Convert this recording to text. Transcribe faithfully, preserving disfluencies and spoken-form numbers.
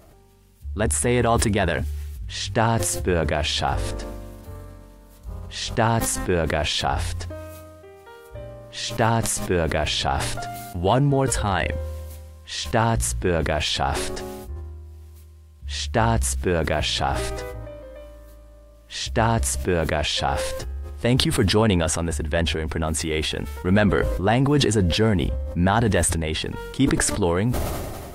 Let's say it all together. Staatsbürgerschaft. Staatsbürgerschaft. Staatsbürgerschaft. One more time. Staatsbürgerschaft. Staatsbürgerschaft. Staatsbürgerschaft. Thank you for joining us on this adventure in pronunciation. Remember, language is a journey, not a destination. Keep exploring.